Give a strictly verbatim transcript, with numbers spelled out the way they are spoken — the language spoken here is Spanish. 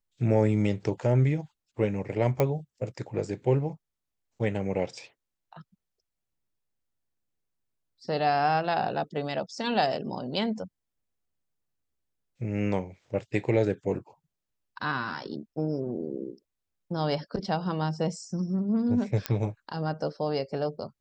movimiento cambio, trueno relámpago, partículas de polvo o enamorarse. Será la, la primera opción, la del movimiento. No, partículas de polvo. Ay, uh, no había escuchado jamás eso. Amatofobia, qué loco.